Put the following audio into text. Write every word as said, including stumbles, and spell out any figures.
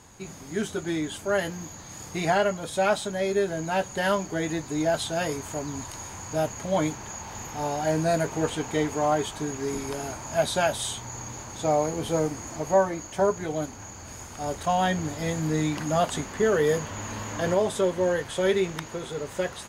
He used to be his friend. He had him assassinated, and that downgraded the S A from that point. Uh, and then, of course, it gave rise to the uh, S S. So it was a, a very turbulent uh, time in the Nazi period, and also very exciting because it affects